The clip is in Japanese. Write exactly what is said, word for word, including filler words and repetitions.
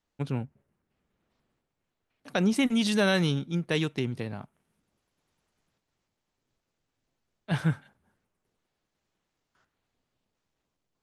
もちろん。なんかにせんにじゅうななねん引退予定みたいな。